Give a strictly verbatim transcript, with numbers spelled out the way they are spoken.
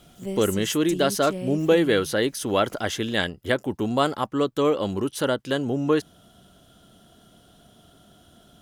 परमेश्वरीदासाक मुंबय वेवसायीक सुवार्थ आशिल्ल्यान ह्या कुटुंबान आपलो तळ अमृतसरांतल्यान मुंबय